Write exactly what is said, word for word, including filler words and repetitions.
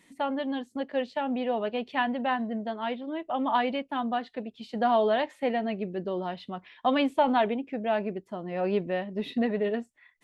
İnsanların arasında karışan biri olmak. Yani kendi bendimden ayrılmayıp ama ayrıyeten başka bir kişi daha olarak Selena gibi dolaşmak. Ama insanlar beni Kübra gibi tanıyor gibi düşünebiliriz.